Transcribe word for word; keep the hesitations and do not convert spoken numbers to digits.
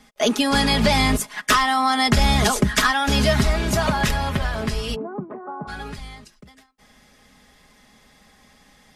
Thank you in advance. I don't wanna dance. I don't need your hands all over me.